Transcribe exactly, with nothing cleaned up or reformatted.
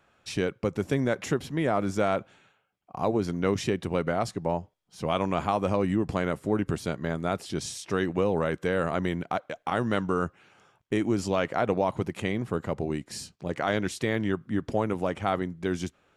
shit. But the thing that trips me out is that I was in no shape to play basketball. So I don't know how the hell you were playing at forty percent, man. That's just straight will right there. I mean, I, I remember it was like I had to walk with a cane for a couple weeks. Like, I understand your your point of like having, there's just